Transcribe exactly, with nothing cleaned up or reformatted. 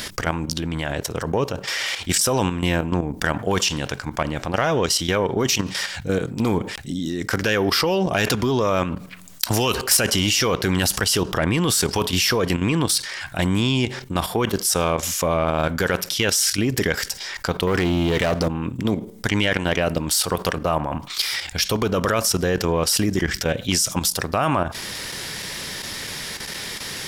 прям для меня эта работа. И в целом мне, ну, прям очень эта компания понравилась. И я очень, ну, когда я ушел, а это было... Вот, кстати, еще ты меня спросил про минусы. Вот еще один минус. Они находятся в городке Слидрехт, который рядом, ну, примерно рядом с Роттердамом. Чтобы добраться до этого Слидрехта из Амстердама,